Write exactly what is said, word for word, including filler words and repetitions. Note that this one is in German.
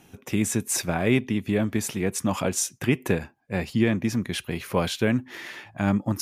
These zwei, die wir ein bisschen jetzt noch als dritte äh, hier in diesem Gespräch vorstellen. Ähm, und